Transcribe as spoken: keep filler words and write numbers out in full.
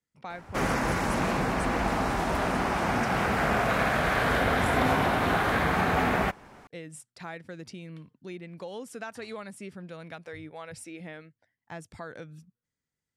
five point is tied for the team lead in goals. So that's what you want to see from Dylan Guenther. You want to see him as part of